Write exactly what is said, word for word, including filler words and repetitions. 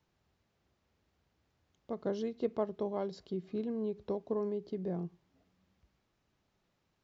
покажите португальский фильм никто кроме тебя